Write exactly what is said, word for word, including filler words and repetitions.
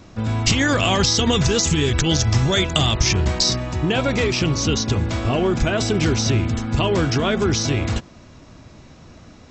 Here are some of this vehicle's great options: navigation system, power passenger seat, power driver's seat,